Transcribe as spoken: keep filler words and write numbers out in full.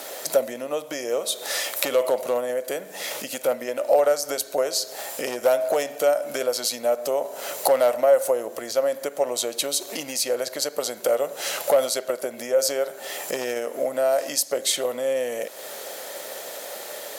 también unos videos que lo comprometen y que también horas después eh, dan cuenta del asesinato con arma de fuego, precisamente por los hechos iniciales que se presentaron cuando se pretendía hacer eh, una inspección eh,